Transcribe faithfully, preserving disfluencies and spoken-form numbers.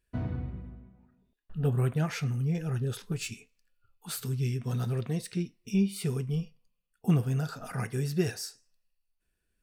Доброго дня, шановні радіослухачі. У студії Богдан Рудницький і сьогодні у новинах Радіо ес бі ес.